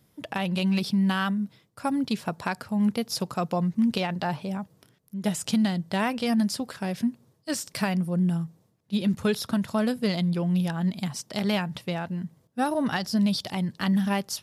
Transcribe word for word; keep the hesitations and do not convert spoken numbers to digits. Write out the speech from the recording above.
und eingänglichen Namen kommen die Verpackungen der Zuckerbomben gern daher. Dass Kinder da gerne zugreifen, ist kein Wunder. Die Impulskontrolle will in jungen Jahren erst erlernt werden. Warum also nicht einen Anreiz